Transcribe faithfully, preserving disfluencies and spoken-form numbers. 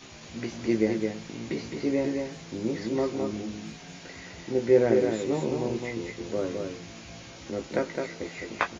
Без тебя, без тебя не смогу. Набираю, снова молчу, бывает, но так так хочу.